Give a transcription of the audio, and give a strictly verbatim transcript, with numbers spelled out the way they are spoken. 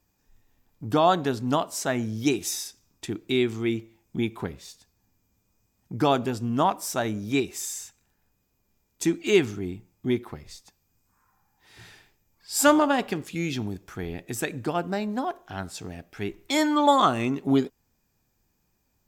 God does not say yes to every request. God does not say yes to every request. Some of our confusion with prayer is that God may not answer our prayer in line with